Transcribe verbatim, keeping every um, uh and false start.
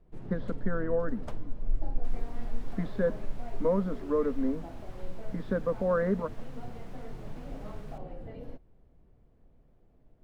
his superiority. He said, Moses wrote of me. He said, before Abraham